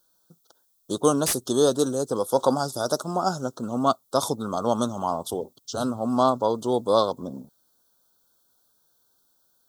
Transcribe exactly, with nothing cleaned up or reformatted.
بيكون الناس الكبيرة دي اللي هي تبقى في رقم واحد في حياتك هم أهلك، إن هم تاخد المعلومة منهم على طول، عشان هم برضه برغم من